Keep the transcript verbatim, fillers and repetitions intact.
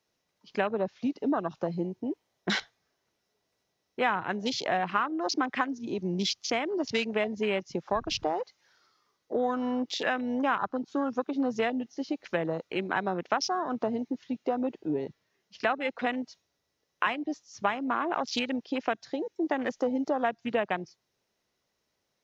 Ich glaube, der flieht immer noch da hinten. Ja, an sich äh, harmlos. Man kann sie eben nicht zähmen, deswegen werden sie jetzt hier vorgestellt. Und ähm, ja, ab und zu wirklich eine sehr nützliche Quelle. Eben einmal mit Wasser und da hinten fliegt der mit Öl. Ich glaube, ihr könnt ein bis zweimal aus jedem Käfer trinken, dann ist der Hinterleib wieder ganz